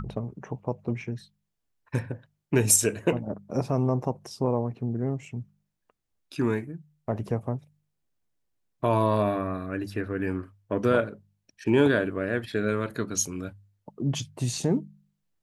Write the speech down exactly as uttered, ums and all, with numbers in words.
Sen çok tatlı bir şeysin. Neyse. Hani, e, senden tatlısı var ama kim biliyor musun? Kim o? Ali Kefal. Aa, Ali Kefal'im. O Ha, da düşünüyor galiba ya, bir şeyler var kafasında. ciddisin.